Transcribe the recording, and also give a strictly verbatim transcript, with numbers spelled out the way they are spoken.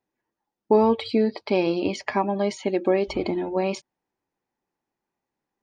World Youth Day is commonly celebrated in West